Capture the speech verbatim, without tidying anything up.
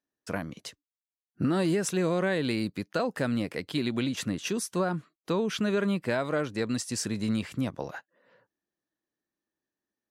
срамить. Но если О'Райли и питал ко мне какие-либо личные чувства, то уж наверняка враждебности среди них не было.